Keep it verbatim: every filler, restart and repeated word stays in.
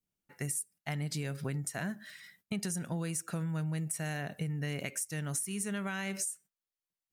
this energy of winter. It doesn't always come when winter in the external season arrives.